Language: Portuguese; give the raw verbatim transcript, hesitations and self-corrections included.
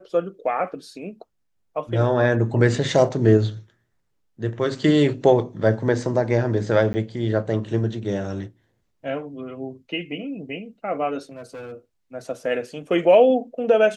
episódio quatro, cinco, ao Não, final. é, no começo é chato mesmo. Depois que, pô, vai começando a guerra mesmo, você vai ver que já tá em clima de guerra ali. É, eu, eu fiquei bem, bem travado assim nessa, nessa série assim. Foi igual com The Last